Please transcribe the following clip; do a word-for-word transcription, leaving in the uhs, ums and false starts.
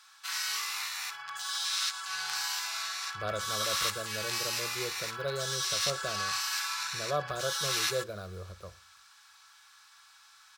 ભારતના વડાપ્રધાન નરેન્દ્ર મોદીએ ચંદ્રયાનની સફળતાને નવા ભારતનો વિજય ગણાવ્યો હતો.